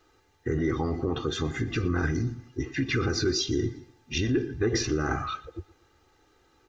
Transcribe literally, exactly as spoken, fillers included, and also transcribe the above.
Elle y rencontre son futur mari et futur associé, Gilles Vexlaar.